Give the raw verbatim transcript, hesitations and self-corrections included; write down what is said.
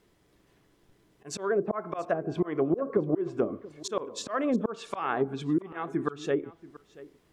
And so we're going to talk about that this morning, the work of wisdom. So starting in verse five, as we read down through verse eight,